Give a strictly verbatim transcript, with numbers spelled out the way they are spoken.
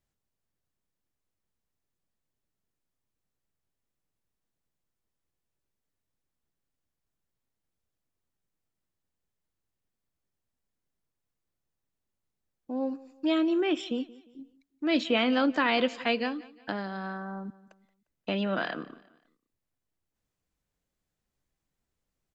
يعني ماشي. ماشي، يعني لو انت عارف حاجة، آه يعني